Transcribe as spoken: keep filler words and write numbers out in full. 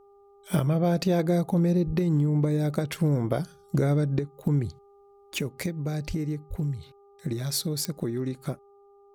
Amabaati agaakomeredde ennyumba ya Katumba gaabadde kkumi, kyokka ebbaati ery'ekkumi lyasoose kuyulika.